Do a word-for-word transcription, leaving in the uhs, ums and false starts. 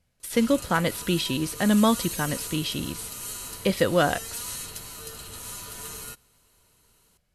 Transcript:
single-planet species and a multi-planet species, if it works.